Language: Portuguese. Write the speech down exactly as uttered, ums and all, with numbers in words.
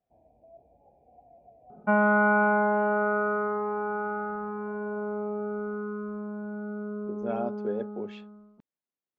Exato, é, poxa.